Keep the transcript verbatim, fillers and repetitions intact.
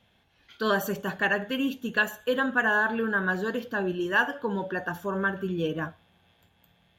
Todas estas características eran para darle una mayor estabilidad como plataforma artillera.